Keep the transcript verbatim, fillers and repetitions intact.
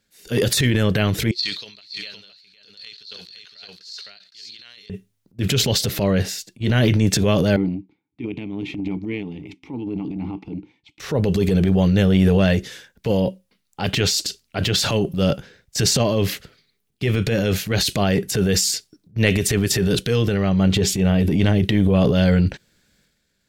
a two nil down, three two come back again. The papers over cracked. United, they've just lost to Forest. United need to go out there and do a demolition job, really. It's probably not going to happen. It's probably going to be one nil either way. But I just I just hope that to sort of give a bit of respite to this negativity that's building around Manchester United, that United do go out there and